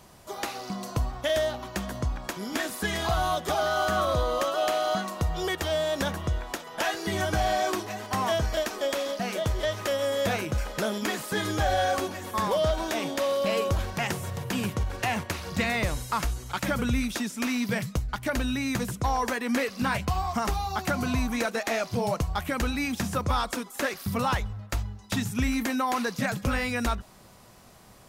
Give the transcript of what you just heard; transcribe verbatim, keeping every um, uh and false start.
Hey, Missy Oko, Midena, and Niameu. Hey, hey, hey, Missy Meu. Hey, hey, S E F. Damn, uh, I can't believe she's leaving. I can't believe it's already midnight. Huh? I can't believe we at the airport. I can't believe she's about to take flight. She's leaving on the jet plane and I